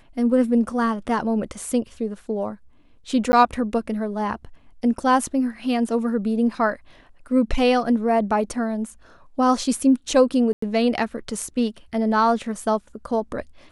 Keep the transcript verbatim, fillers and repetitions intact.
and would have been glad at that moment to sink through the floor. She dropped her book in her lap, and clasping her hands over her beating heart, grew pale and red by turns, while she seemed choking with vain effort to speak and acknowledge herself the culprit.